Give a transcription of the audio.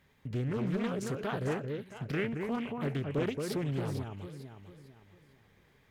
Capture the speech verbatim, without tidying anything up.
ᱫᱤᱱᱟᱹᱢ ᱦᱤᱞᱳᱜ ᱥᱮᱛᱟᱜ ᱨᱮ ᱰᱨᱮᱱ ᱠᱷᱚᱱ ᱟᱹᱰᱤ ᱵᱟᱹᱲᱤᱡ ᱥᱩᱧ ᱧᱟᱢᱟ᱾